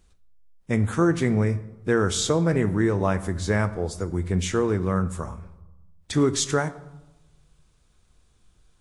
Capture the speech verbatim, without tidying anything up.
Encouragingly, there are so many real-life examples that we can surely learn from. To extract